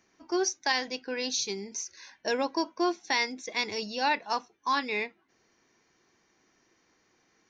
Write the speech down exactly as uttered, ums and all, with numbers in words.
Rococo-style decorations, a rococo fence and a yard of honor.